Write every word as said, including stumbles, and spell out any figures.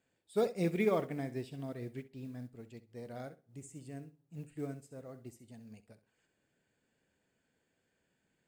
So every organization or every team and project, there are decision influencer or decision maker.